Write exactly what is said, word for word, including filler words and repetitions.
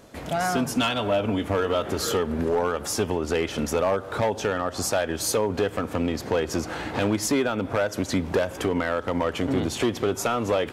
Wow. Since nine eleven, we've heard about this sort of war of civilizations, that our culture and our society is so different from these places. And we see it on the press. We see Death to America marching mm. through the streets, but it sounds like